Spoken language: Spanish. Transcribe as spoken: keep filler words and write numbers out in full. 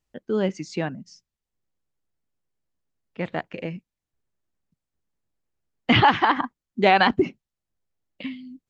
de tus decisiones. ¿Qué, ra- qué? Ya ganaste.